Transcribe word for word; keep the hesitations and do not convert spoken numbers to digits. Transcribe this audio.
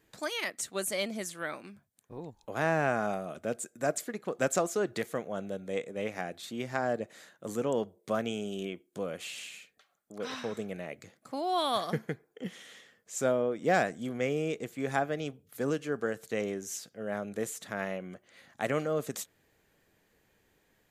plant was in his room. Oh wow, that's that's pretty cool. That's also a different one than they, they had. She had a little bunny bush with, holding an egg. Cool. So yeah, you may, if you have any villager birthdays around this time, I don't know if it's